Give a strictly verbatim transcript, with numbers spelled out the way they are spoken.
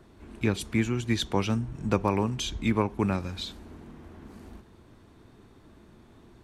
I els pisos disposen de balcons i balconades.